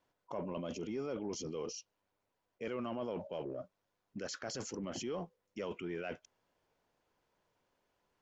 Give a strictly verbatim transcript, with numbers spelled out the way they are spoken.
Com la majoria de glosadors, era un home del poble, d'escassa formació i autodidacta.